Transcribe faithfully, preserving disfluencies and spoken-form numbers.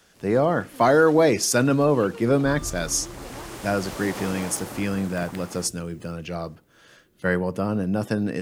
They are. Fire away. Send them over. Give them access. That was a great feeling. It's the feeling that lets us know we've done a job very well done, and nothing